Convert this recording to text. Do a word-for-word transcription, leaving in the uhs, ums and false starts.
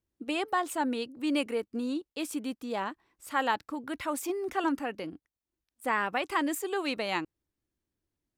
बे बालसामिक विनैग्रेटनि एसिदिटिआ सालादखौ गोथावसिन खालामथारदों, जाबाय थानोसो लुबैबाय आं।